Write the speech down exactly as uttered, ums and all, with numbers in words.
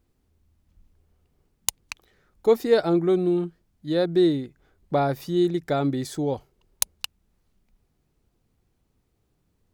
Kofié Anglo-nu yá bé kpafie lika mbé suɔ.